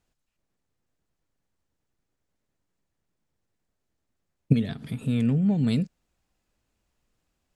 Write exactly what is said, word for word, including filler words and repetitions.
Mira, en un momento,